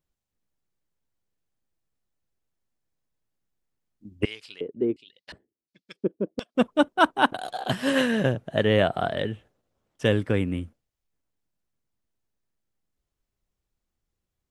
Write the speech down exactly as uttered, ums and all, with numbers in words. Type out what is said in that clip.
देख ले देख ले। अरे यार, चल कोई नहीं।